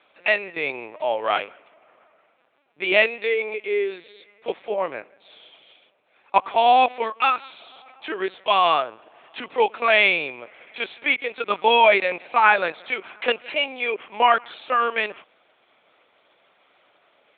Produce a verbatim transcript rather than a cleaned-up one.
ending all right. The ending is performance. A call for us to respond, to proclaim, to speak into the void and silence, to continue Mark's sermon